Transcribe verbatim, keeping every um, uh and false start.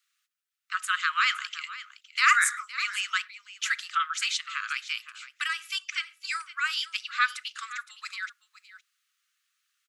That's not how I like it. That's a really, like, tricky conversation to have, I think. But I think that you're right, that you have to be comfortable with your